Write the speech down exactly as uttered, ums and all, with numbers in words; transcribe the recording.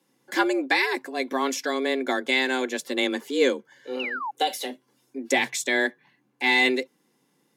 coming back, like Braun Strowman, Gargano, just to name a few. Mm. Dexter. Dexter. And